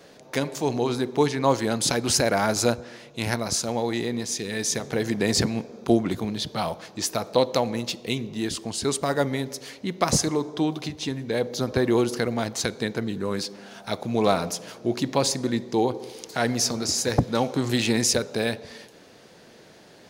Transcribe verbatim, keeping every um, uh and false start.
Campo Formoso, depois de nove anos, sai do Serasa em relação ao I N S S, à Previdência Pública Municipal. Está totalmente em dias com seus pagamentos e parcelou tudo que tinha de débitos anteriores, que eram mais de setenta milhões acumulados, o que possibilitou a emissão dessa certidão com vigência até